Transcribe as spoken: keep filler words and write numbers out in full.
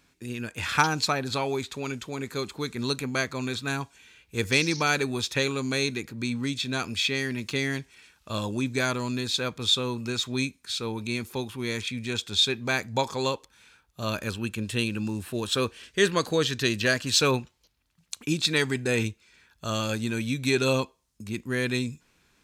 you know, hindsight is always twenty twenty, Coach Quick. And looking back on this now, if anybody was tailor-made that could be reaching out and sharing and caring, uh, we've got her on this episode this week. So, again, folks, we ask you just to sit back, buckle up uh, as we continue to move forward. So, here's my question to you, Jackie. So, each and every day, uh, you know, you get up, get ready,